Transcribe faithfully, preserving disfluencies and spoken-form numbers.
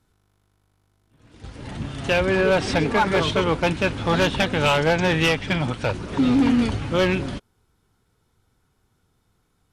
त्यावेळेला संकटग्रस्त लोकांच्या थोड्याशा रागाने रिॲक्शन होतात पण